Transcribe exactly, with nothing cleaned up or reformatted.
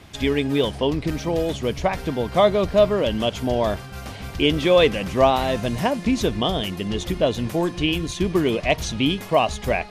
steering wheel phone controls, retractable cargo cover, and much more. Enjoy the drive and have peace of mind in this two thousand fourteen Subaru X V Crosstrek.